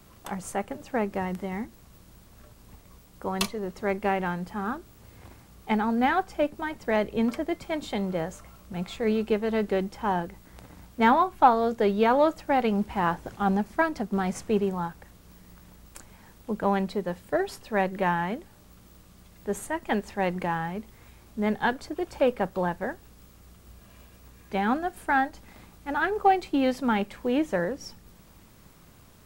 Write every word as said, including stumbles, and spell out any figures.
our second thread guide there, go into the thread guide on top, and I'll now take my thread into the tension disc. Make sure you give it a good tug. Now I'll follow the yellow threading path on the front of my Speedy Lock. We'll go into the first thread guide, the second thread guide, and then up to the take-up lever, down the front, and I'm going to use my tweezers